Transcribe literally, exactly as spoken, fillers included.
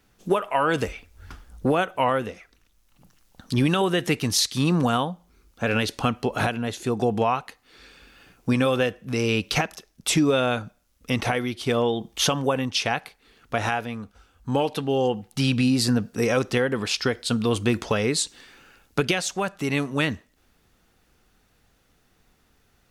What are they? What are they? You know that they can scheme well. Had a nice punt, had a nice field goal block. We know that they kept Tua and Tyreek Hill somewhat in check by having multiple D Bs in the out there to restrict some of those big plays. But guess what? They didn't win.